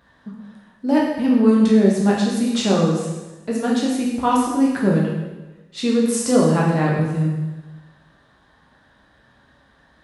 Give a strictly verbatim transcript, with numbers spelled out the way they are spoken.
Let him wound her as much as he chose, as much as he possibly could. She would still have it out with him.